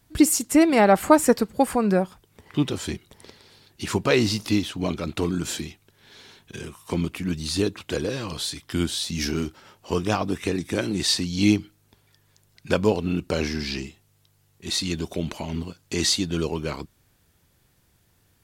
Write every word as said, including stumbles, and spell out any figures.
simplicité, mais à la fois cette profondeur. Tout à fait. Il ne faut pas hésiter souvent quand on le fait. Euh, comme tu le disais tout à l'heure, c'est que si je regarde quelqu'un, essayer d'abord de ne pas juger, essayer de comprendre, essayer de le regarder.